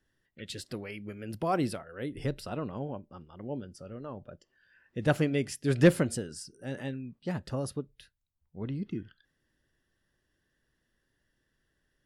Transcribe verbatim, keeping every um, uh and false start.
It's just the way women's bodies are, right? Hips, I don't know. I'm, I'm not a woman, so I don't know. But it definitely makes, there's differences. And, and yeah, tell us what, what do you do?